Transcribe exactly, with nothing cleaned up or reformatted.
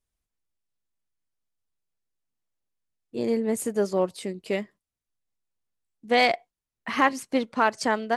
Yenilmesi de zor çünkü. Ve her bir parçanda